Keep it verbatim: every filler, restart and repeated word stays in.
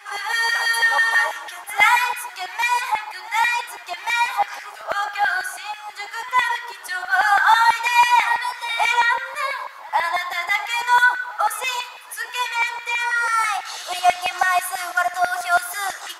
売上枚数割る投票数イ